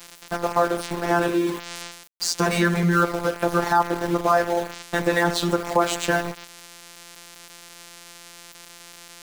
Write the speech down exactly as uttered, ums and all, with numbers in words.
and the heart of humanity. Study every miracle that ever happened in the Bible, and then answer the question,